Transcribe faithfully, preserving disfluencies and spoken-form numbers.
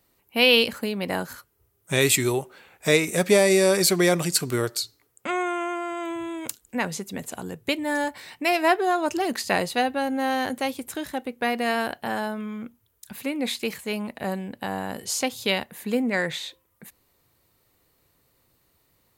Hey, goedemiddag. Hey Jules. Hey, heb jij, uh, is er bij jou nog iets gebeurd? Mm, nou, we zitten met z'n allen binnen. Nee, we hebben wel wat leuks thuis. We hebben uh, een tijdje terug heb ik bij de um, Vlinderstichting een uh, setje vlinders